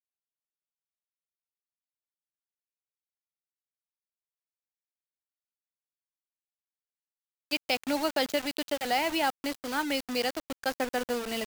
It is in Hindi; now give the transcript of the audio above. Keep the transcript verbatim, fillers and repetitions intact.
ये टेक्नो का कल्चर भी तो चला है, अभी आपने सुना मे, मेरा तो खुद का सर दर्द होने लग